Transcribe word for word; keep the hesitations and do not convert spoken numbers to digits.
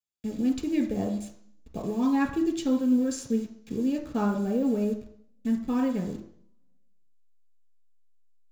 and went to their beds, but long after the children were asleep, Julia Cloud lay awake and thought it out.